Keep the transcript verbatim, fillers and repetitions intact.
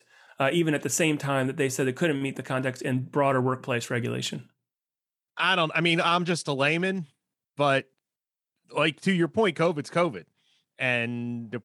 uh, even at the same time that they said they couldn't meet the context and broader workplace regulation? I don't, I mean, I'm just a layman, but like to your point, COVID's COVID. And the